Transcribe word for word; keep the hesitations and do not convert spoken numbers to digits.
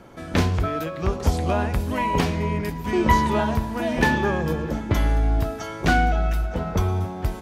It looks like rain, it feels like rain, Lord.